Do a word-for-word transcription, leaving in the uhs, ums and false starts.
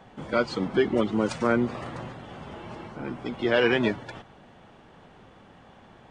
Got some big ones, my friend. I didn't think you had it in you.